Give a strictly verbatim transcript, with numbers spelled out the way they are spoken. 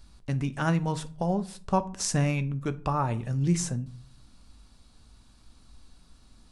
and the animals all stopped saying goodbye and listened.